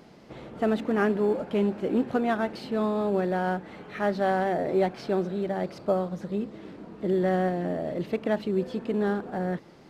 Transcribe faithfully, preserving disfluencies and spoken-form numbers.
ثم شكون عنده كانت اون بروميير اكسيون ولا حاجه اكسيون صغيره اكسبور صغير. الفكره في ويتي كنا